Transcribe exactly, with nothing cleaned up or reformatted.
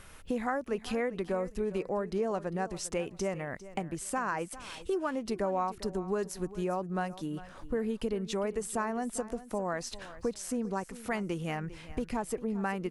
He hardly cared to go through the ordeal of another state dinner, and besides, he wanted to go off to the woods with the old monkey, where he could enjoy the silence of the forest, which seemed like a friend to him because it reminded